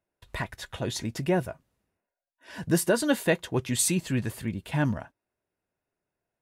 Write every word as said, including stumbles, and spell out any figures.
packed closely together. This doesn't affect what you see through the three D camera.